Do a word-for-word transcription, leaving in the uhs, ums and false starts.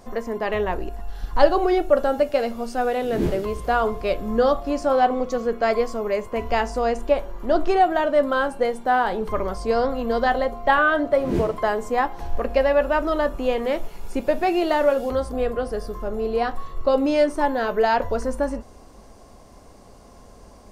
presentar en la vida. Algo muy importante que dejó saber en la entrevista, aunque no quiso dar muchos detalles sobre este caso, es que no quiere hablar de más de esta información y no darle tanta importancia porque de verdad no la tiene. Si Pepe Aguilar o algunos miembros de su familia comienzan a hablar, pues esta situación